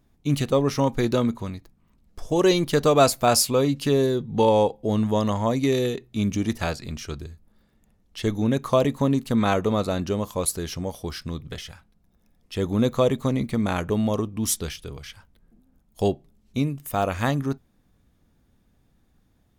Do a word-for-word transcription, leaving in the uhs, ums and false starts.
این کتاب رو شما پیدا میکنید. پر این کتاب از فصلایی که با عنوانهای اینجوری تزیین شده: چگونه کاری کنید که مردم از انجام خواسته شما خوشنود بشن، چگونه کاری کنیم که مردم ما رو دوست داشته باشن. خب این فرهنگ رو